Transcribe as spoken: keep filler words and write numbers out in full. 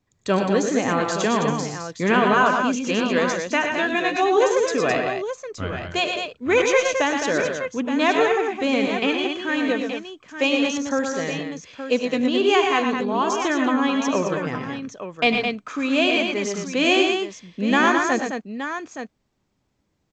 Don't, Don't listen to Alex Jones. Jones. You're not allowed. He's, He's dangerous. dangerous. That, they're going to go listen to it. Listen to right. it. They, Richard, Richard Spencer, Spencer would never have been any kind of any kind famous, famous person if the media hadn't lost their minds over him and, and created this big nonsense. nonsense